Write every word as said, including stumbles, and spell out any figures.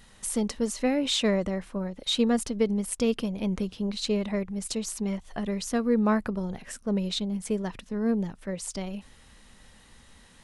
Cint was very sure, therefore, that she must have been mistaken in thinking she had heard Mister Smith utter so remarkable an exclamation as he left the room that first day.